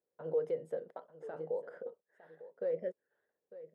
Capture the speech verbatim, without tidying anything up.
上过健身房，上过课，对，可是对，